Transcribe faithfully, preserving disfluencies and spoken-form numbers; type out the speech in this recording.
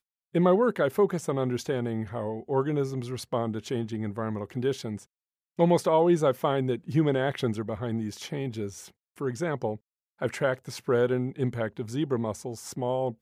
In my work, I focus on understanding how organisms respond to changing environmental conditions. Almost always, I find that human actions are behind these changes. For example, I've tracked the spread and impact of zebra mussels, small,